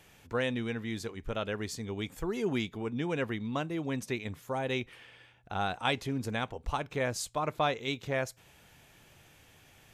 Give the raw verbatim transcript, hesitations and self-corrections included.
brand new interviews that we put out every single week, three a week, with new one every Monday, Wednesday, and Friday. Uh, iTunes and Apple Podcasts, Spotify, Acast.